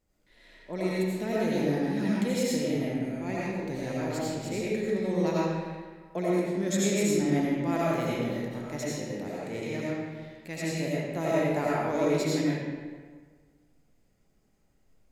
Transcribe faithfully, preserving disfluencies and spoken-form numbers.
Oli taiteilijan ihan keskeinen vaikuttaja varsinkin seitsemänkymmentäluvulla. Oli myös ensimmäinen parteenoittava käsitetaiteilija. Käsitetaidetta oli esimerkiksi